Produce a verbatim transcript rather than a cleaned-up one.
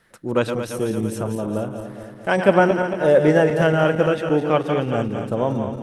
Uğraşmak istediğim insanlarla. Kanka ben e, beni bir tane arkadaş go kart'a gönderdi, tamam mı?